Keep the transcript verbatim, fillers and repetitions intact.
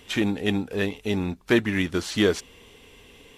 In, in, in February this year.